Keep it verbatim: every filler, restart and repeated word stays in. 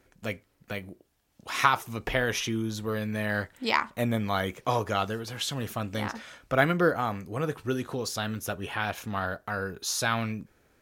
like like half of a pair of shoes were in there. Yeah. And then like, oh God, there was there were so many fun things. Yeah. But I remember um one of the really cool assignments that we had from our, our sound